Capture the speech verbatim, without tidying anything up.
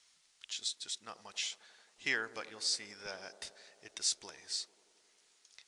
Just, just not much here, but you'll see that it displays.